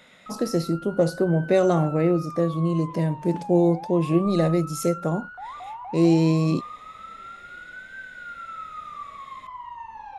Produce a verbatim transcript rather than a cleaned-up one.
pense que c'est surtout parce que mon père l'a envoyé aux États-Unis, il était un peu trop, trop jeune, il avait dix-sept ans. Et